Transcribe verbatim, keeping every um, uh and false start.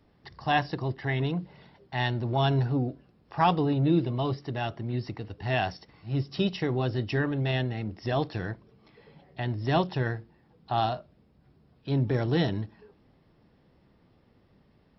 classical training and the one who probably knew the most about the music of the past. His teacher was a German man named Zelter, and Zelter uh, in Berlin